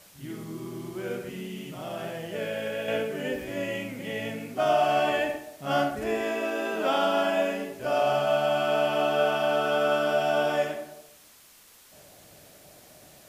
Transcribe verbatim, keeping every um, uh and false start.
You will be my everything in life until I die.